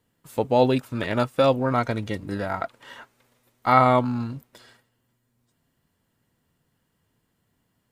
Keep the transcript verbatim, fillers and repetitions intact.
football league from the N F L. We're not going to get into that. Um,